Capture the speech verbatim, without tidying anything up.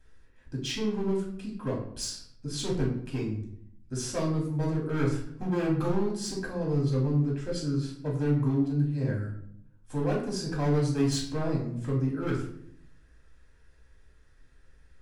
The children of Cecrops, the Serpent King, the son of Mother Earth, who wear gold cicalas among the tresses of their golden hair, for like the cicalas they sprang from the earth.